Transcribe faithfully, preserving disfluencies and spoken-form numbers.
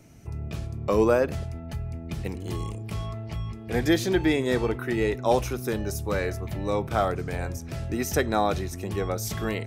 OLED, and E-Ink. In addition to being able to create ultra-thin displays with low power demands, these technologies can give us screens